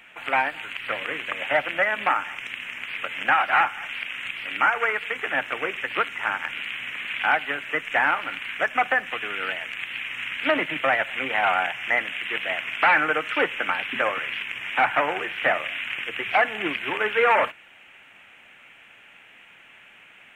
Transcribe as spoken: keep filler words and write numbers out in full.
Lines and stories they have in their minds, but not ours. In my way of thinking, that's a waste of good time. I'll just sit down and let my pencil do the rest. Many people ask me how I managed to give that fine little twist to my story. I always tell them that the unusual is the ordinary.